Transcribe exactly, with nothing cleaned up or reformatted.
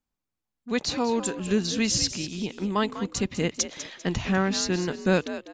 Witold Luzzwisky, Michael Tippett, and Harrison Burton.